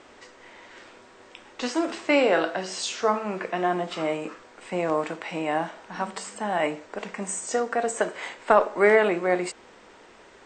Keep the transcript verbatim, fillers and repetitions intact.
Doesn't feel as strong an energy field up here, I have to say, but I can still get a sense. Felt really, really